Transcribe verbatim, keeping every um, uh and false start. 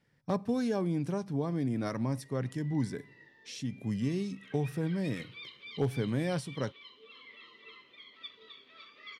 Apoi au intrat oamenii înarmați cu archebuze și cu ei o femeie, o femeie asupra